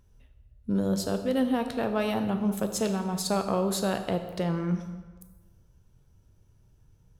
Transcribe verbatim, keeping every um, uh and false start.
møder så op ved den her clairvoyant, og hun fortæller mig så også, at øhm,